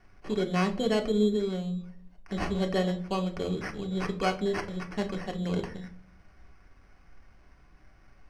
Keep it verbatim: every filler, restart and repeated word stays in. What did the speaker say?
She did not get up and leave the room, as she had done in former days when his abruptness or his temper had annoyed her.